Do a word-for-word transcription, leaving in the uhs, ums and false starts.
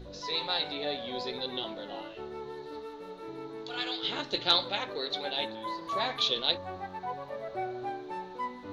Same idea using the number line. But I don't have to count backwards when I do subtraction. I